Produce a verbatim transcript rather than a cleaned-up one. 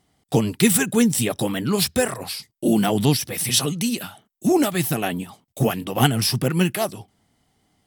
¿Con qué frecuencia comen los perros? Una o dos veces al día. Una vez al año, cuando van al supermercado.